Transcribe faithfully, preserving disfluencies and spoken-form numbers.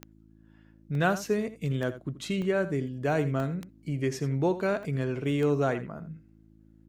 Nace en la Cuchilla del Daymán y desemboca en el río Daymán.